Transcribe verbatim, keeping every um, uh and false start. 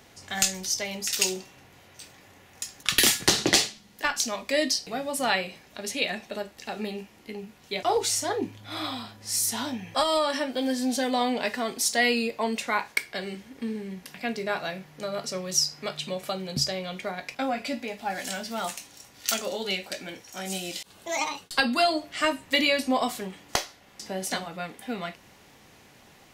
and stay in school. That's not good. Where was I? I was here, but I, I mean, in, yeah. Oh, sun! Sun! Oh, I haven't done this in so long, I can't stay on track, and mm, I can't do that though. No, that's always much more fun than staying on track. Oh, I could be a pirate now as well. I got all the equipment I need. I will have videos more often. First, no I won't. Who am I?